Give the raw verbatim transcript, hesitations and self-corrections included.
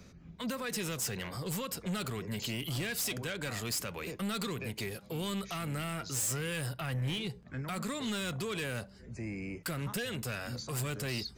Давайте заценим. Вот нагрудники. Я всегда горжусь тобой. Нагрудники. Он, она, з, они. Огромная доля контента в этой